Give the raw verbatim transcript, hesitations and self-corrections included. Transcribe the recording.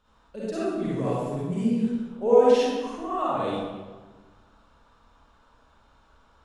Don't be rough with me, or I shall cry.